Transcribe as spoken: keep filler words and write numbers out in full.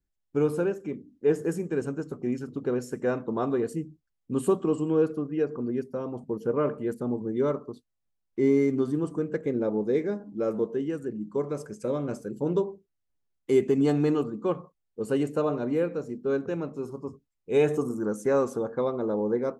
Pero sabes que es, es interesante esto que dices tú, que a veces se quedan tomando y así. Nosotros, uno de estos días, cuando ya estábamos por cerrar, que ya estábamos medio hartos, eh, nos dimos cuenta que en la bodega, las botellas de licor, las que estaban hasta el fondo, eh, tenían menos licor. O sea, ya estaban abiertas y todo el tema. Entonces nosotros, estos desgraciados, se bajaban a la bodega